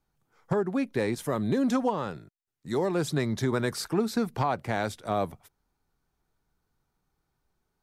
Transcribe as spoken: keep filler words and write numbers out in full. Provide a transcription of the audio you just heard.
Heard weekdays from noon to one. You're listening to an exclusive podcast of